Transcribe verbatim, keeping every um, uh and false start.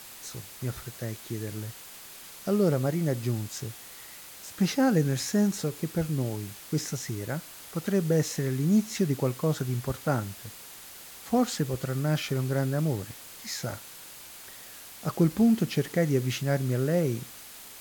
mi affrettai a chiederle. Allora Marina aggiunse: speciale nel senso che per noi questa sera potrebbe essere l'inizio di qualcosa di importante. Forse potrà nascere un grande amore, chissà. A quel punto cercai di avvicinarmi a lei